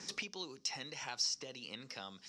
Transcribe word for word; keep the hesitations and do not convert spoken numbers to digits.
People who tend to have steady income